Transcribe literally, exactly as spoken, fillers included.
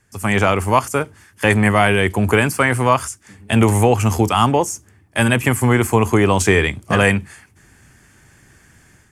van je zouden verwachten. Geef meer waarde dan je concurrent van je verwacht. En doe vervolgens een goed aanbod. En dan heb je een formule voor een goede lancering. Ja. Alleen,